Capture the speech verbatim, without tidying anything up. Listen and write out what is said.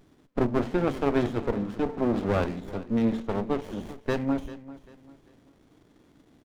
proporciona serveis de formació per a usuaris, administradors de sistemes